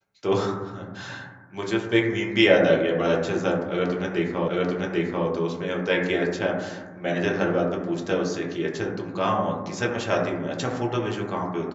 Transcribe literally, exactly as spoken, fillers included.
तो मुझे उस पे एक मीम भी याद आ गया बड़ा अच्छा सा, अगर तुमने देखा हो अगर तुमने देखा हो तो उसमें होता है कि अच्छा, मैनेजर हर बात में पूछता है उससे कि अच्छा तुम कहाँ हो, कि सर मैं शादी में, अच्छा फोटो भेजो कहाँ पे हो